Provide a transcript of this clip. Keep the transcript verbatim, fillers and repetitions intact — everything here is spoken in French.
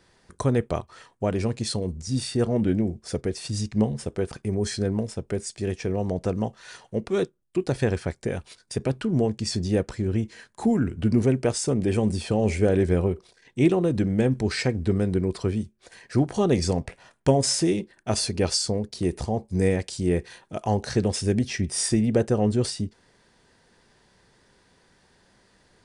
connaît pas, ou à des gens qui sont différents de nous. Ça peut être physiquement, ça peut être émotionnellement, ça peut être spirituellement, mentalement. On peut être tout à fait réfractaire. C'est pas tout le monde qui se dit a priori, cool, de nouvelles personnes, des gens différents, je vais aller vers eux. Et il en est de même pour chaque domaine de notre vie. Je vous prends un exemple. Pensez à ce garçon qui est trentenaire, qui est euh, ancré dans ses habitudes, célibataire endurci,